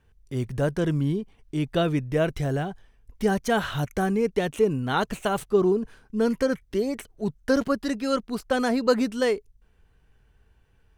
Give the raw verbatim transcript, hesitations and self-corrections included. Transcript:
एकदा तर मी एका विद्यार्थ्याला त्याच्या हाताने त्याचे नाक साफ करून नंतर तेच उत्तरपत्रिकेवर पुसतानाही बघितलंय.